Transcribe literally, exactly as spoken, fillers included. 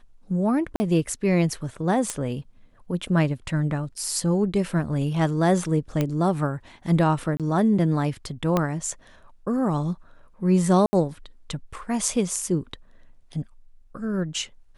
Warned by the experience with Leslie, which might have turned out so differently had Leslie played lover and offered London life to Doris, Earl resolved to press his suit and urge